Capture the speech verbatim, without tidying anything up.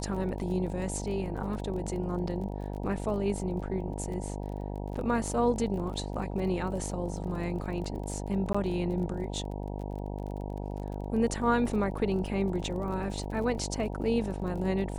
time at the university and afterwards in London, my follies and imprudences, but my soul did not, like many other souls of my acquaintance, embody and embrute. When the time for my quitting Cambridge arrived, I went to take leave of my learned